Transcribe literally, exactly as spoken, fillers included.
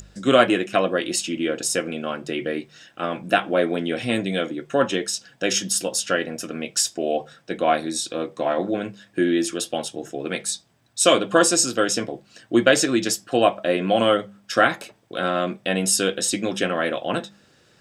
Good idea to calibrate your studio to seventy-nine D B. Um, that way when you're handing over your projects, they should slot straight into the mix for the guy who's a guy or woman who is responsible for the mix. So the process is very simple. We basically just pull up a mono track um, and insert a signal generator on it.